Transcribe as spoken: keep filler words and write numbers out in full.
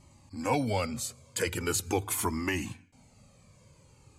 No one's taking this book from me.